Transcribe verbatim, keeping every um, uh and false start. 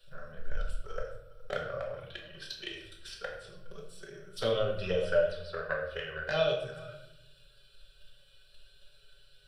Or maybe that's the, I don't know what it used to be. It's expensive, but let's see. So D S X was sort of our favorite. Oh, it's